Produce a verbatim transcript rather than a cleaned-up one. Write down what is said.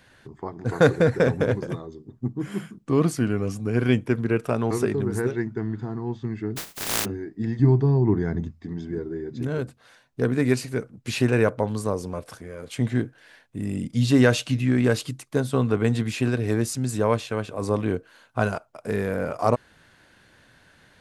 Farklı farklı renkler almamız lazım. Doğru söylüyorsun aslında. Her renkten birer tane olsa Tabii tabii, her elimizde. renkten bir tane olsun şöyle. Ee, ilgi odağı olur yani gittiğimiz bir yerde gerçekten. Evet. Ya bir de gerçekten bir şeyler yapmamız lazım artık ya. Çünkü e, iyice yaş gidiyor. Yaş gittikten sonra da bence bir şeylere hevesimiz yavaş yavaş azalıyor. Hani e,